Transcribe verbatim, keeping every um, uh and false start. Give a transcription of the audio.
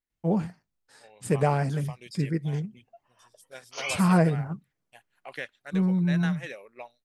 โอ้ยเสียดายเลยชีวิตนี้ใช่ครับโอเคงั้นเดี๋ยวผมแนะนำให้เดี๋ยวลอง